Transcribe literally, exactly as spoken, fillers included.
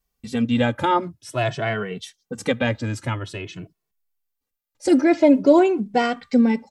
M D dot com slash I R H. Let's get back to this conversation. So Griffin, going back to my